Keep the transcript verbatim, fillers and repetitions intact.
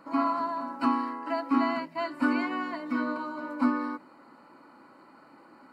refleja el cielo.